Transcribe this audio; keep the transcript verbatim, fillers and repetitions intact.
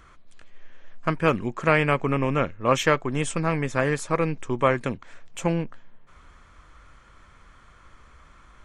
한편 우크라이나군은 오늘 러시아군이 순항미사일 서른두 발 등 총